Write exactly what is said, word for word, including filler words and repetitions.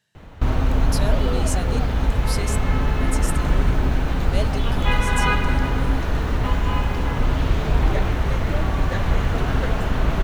Man tør bevæge sig ind i processen og til stede med al den kompleksitet.